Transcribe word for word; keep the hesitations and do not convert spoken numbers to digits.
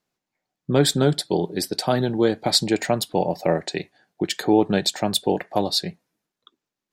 Most notable is the Tyne and Wear Passenger Transport Authority, which coordinates transport policy.